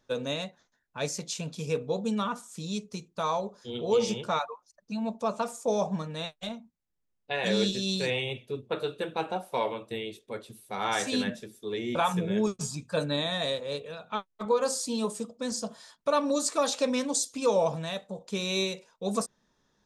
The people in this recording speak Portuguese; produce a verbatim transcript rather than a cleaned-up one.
né? Aí você tinha que rebobinar a fita e tal. Hoje, Uhum. cara, você tem uma plataforma, né? É, hoje E tem tudo para tudo tem plataforma, tem Spotify, tem sim, para Netflix, né? música, né? É- é- a- agora sim, eu fico pensando. Para música, eu acho que é menos pior, né? Porque ou você